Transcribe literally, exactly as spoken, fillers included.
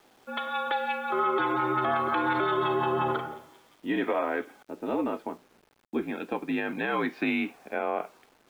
Univibe, that's another nice one. Looking at the top of the amp now, we see our